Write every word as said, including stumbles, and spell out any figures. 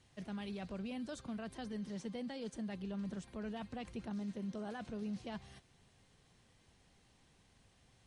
Alerta amarilla por vientos, con rachas de entre setenta y ochenta kilómetros por hora prácticamente en toda la provincia.